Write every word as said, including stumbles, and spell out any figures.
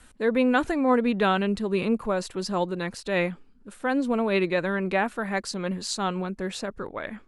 There being nothing more to be done until the inquest was held the next day, the friends went away together and Gaffer Hexam and his son went their separate way.